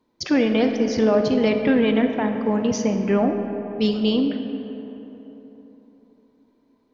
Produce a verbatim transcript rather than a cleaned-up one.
to renal physiology led to renal Fanconi syndrome being named.